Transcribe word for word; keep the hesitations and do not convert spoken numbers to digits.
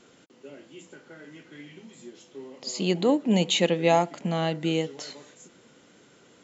съедобный червяк на обед